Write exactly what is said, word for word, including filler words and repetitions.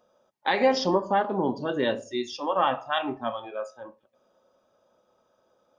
اگر شما فرد ممتازی هستید، شما راحت‌تر می‌توانید از هم